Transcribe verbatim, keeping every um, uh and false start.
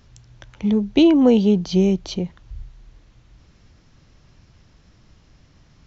любимые дети